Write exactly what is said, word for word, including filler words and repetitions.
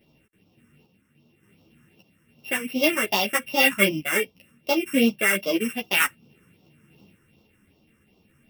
上次因為第一班車去唔到，今次再早啲出發。